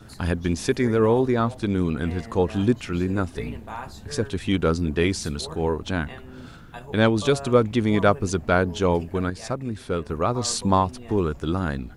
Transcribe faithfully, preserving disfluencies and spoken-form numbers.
I had been sitting there all the afternoon and had caught literally nothing, except a few dozen dace and a score of jack. And I was just about giving it up as a bad job when I suddenly felt a rather smart pull at the line.